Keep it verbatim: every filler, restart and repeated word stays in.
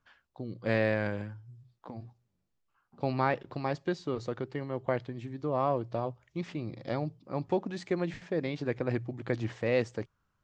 Com, é, com, com mais, com mais pessoas, só que eu tenho meu quarto individual e tal. Enfim, é um, é um pouco do esquema diferente daquela república de festa